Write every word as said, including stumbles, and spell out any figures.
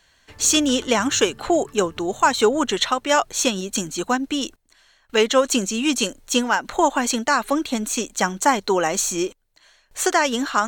悉尼两水库有毒化学物质超标，现已紧急关闭。维州紧急预警，今晚破坏性大风天气将再度来袭。四大银行